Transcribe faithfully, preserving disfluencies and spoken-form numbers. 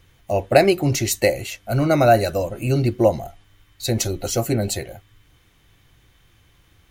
El premi consisteix en una medalla d'or i un diploma, sense dotació financera.